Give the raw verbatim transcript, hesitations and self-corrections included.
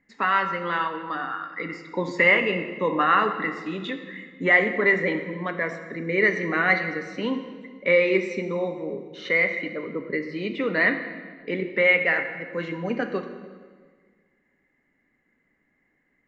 fazem lá uma... Eles conseguem tomar o presídio, e aí, por exemplo, uma das primeiras imagens, assim, é esse novo chefe do, do presídio, né? Ele pega, depois de muita tortura,